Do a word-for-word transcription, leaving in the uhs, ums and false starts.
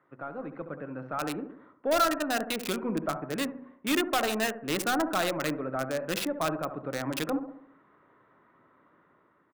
வைக்கப்பட்டிருந்த சாலையில் போராளிகள் நடத்திய ஷெல்குண்டு தாக்குதலில் இரு படையினர் லேசான காயம் அடைந்துள்ளதாக ரஷ்ய பாதுகாப்புத்துறை அமைச்சகம்